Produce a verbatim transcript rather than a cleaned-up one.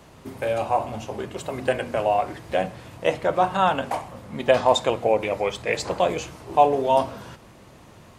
ja hahmon sovitusta, miten ne pelaa yhteen. Ehkä vähän, miten Haskell-koodia voisi testata, jos haluaa.